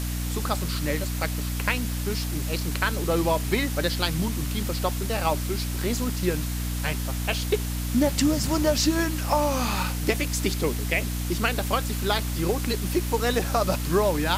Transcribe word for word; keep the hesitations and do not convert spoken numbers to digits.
So krass und schnell, dass praktisch kein Fisch ihn essen kann oder überhaupt will, weil der Schleim Mund und Kiemen verstopft und der Raubfisch resultierend einfach erstickt. Natur ist wunderschön. Oh. Der wichst dich tot, okay? Ich meine, da freut sich vielleicht die Rotlippen-Fickforelle, aber Bro, ja?